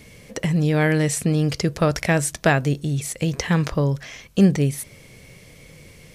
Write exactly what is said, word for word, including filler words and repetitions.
And you are listening to podcast Body is a Temple. In this